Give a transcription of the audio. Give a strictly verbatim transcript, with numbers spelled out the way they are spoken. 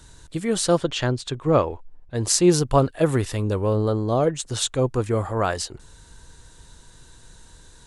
Give yourself a chance to grow and seize upon everything that will enlarge the scope of your horizon.